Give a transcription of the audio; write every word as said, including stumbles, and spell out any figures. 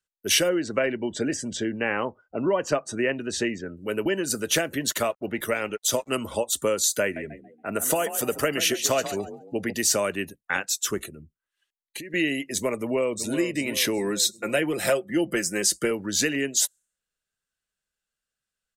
The show is available to listen to now and right up to the end of the season, when the winners of the Champions Cup will be crowned at Tottenham Hotspur Stadium, and the fight for the Premiership title will be decided at Twickenham. Q B E is one of the world's leading insurers, and they will help your business build resilience